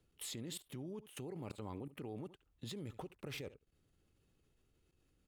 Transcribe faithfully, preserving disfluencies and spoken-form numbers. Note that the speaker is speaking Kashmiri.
سِنِس تیوٗت ژوٚر مرژٕوانگُن تروومُت زِ مےٚ کھوٚت پریشر۔